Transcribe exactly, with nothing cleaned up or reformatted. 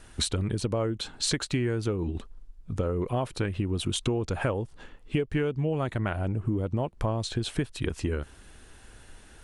Kingston is about sixty years old, though after he was restored to health, he appeared more like a man who had not passed his fiftieth year.